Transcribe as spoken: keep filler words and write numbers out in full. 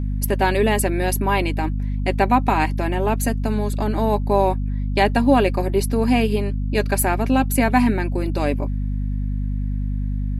Muistetaan yleensä myös mainita, että vapaaehtoinen lapsettomuus on ok ja että huoli kohdistuu heihin, jotka saavat lapsia vähemmän kuin toivovat.